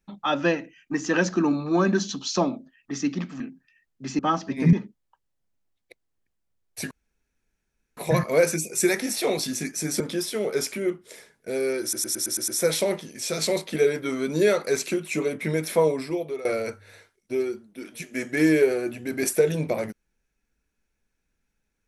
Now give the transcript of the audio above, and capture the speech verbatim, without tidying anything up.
avait ne serait-ce que le moindre soupçon de ce qu'il pouvait, de ses penses peut-être. Ouais, c'est la question aussi, c'est une question. Est-ce que, euh, c est, c est, c est, sachant qu'il sachant ce qu'il allait devenir, est-ce que tu aurais pu mettre fin au jour de la, de, de, du, bébé, euh, du bébé Staline, par exemple?